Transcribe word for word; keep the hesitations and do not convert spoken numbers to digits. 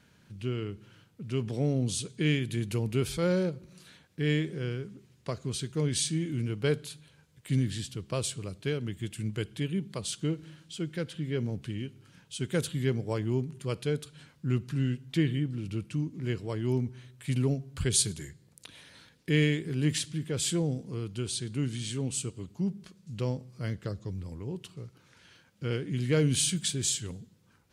de, de bronze et des dents de fer, et euh, par conséquent ici une bête qui n'existe pas sur la terre, mais qui est une bête terrible, parce que ce quatrième empire, ce quatrième royaume doit être le plus terrible de tous les royaumes qui l'ont précédé. Et l'explication de ces deux visions se recoupe dans un cas comme dans l'autre. Il y a une succession